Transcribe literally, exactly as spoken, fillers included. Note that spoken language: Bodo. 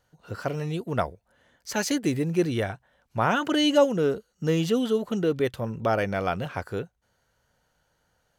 होखारनायनि उनाव सासे दैदेनगिरिया माब्रै गावनो नैजौ जौखोन्दो बेथन बारायना लानो हाखो?